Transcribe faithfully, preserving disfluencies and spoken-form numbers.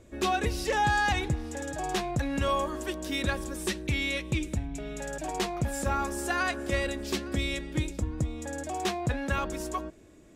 Body shine, I know Ricky, that's my city. I'm Southside getting trippy, and I'll be smoking.